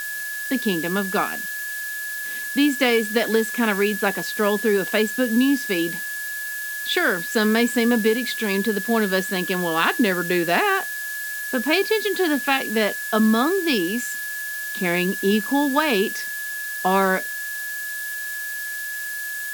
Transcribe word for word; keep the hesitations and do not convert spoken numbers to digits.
the kingdom of God. These days, that list kind of reads like a stroll through a Facebook newsfeed. Sure, some may seem a bit extreme to the point of us thinking, well, I'd never do that. But pay attention to the fact that among these, carrying equal weight, are